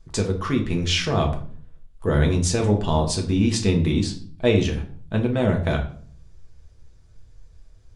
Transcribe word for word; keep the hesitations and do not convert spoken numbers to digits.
of a creeping shrub, growing in several parts of the East Indies, Asia, and America.